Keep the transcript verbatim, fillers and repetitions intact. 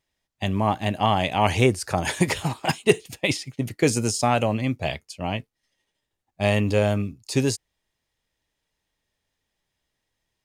and my and I, our heads kind of collided basically because of the side-on impact, right? And um, to this